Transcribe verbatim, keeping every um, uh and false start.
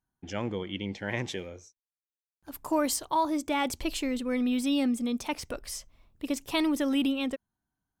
jungle eating tarantulas. Of course, all his dad's pictures were in museums and in textbooks, because Ken was a leading anthropologist.